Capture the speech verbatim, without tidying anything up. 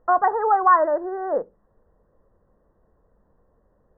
เออไปให้ไวๆเลยพี่